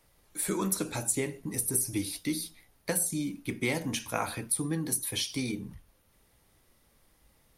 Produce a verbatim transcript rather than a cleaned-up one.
Für unsere Patienten ist es wichtig, dass sie Gebärdensprache zumindest verstehen.